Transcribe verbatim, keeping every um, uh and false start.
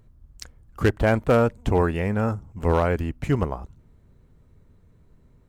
Cryptantha thoriana, variety Pumila.